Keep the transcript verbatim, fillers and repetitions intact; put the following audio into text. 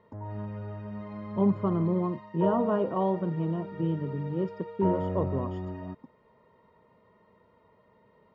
Om fan 'e moarn healwei alven hinne wiene de measte files oplost.